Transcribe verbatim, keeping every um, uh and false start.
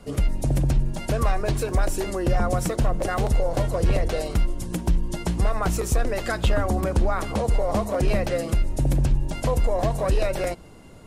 Me mama te masimu ya wase kwa bena woko hoko ye den. Mama se se me ka chere wo me boa hoko hoko ye den. Hoko hoko ye den.